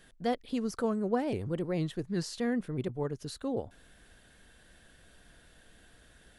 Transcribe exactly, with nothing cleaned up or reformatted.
that he was going away and would arrange with Miss Stern for me to board at the school.